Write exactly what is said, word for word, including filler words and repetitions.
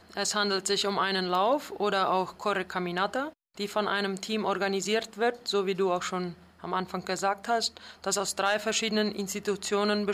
Es handelt sich um einen Lauf oder auch Corre Caminata, die von einem Team organisiert wird, so wie du auch schon am Anfang gesagt hast, das aus drei verschiedenen Institutionen